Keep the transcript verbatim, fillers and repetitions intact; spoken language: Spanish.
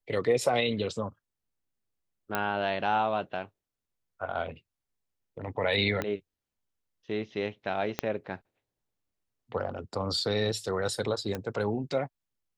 Creo que es Avengers, ¿no? Nada, era Avatar. Ay, bueno, por ahí va. Li- Sí, sí, estaba ahí cerca. Bueno, entonces te voy a hacer la siguiente pregunta.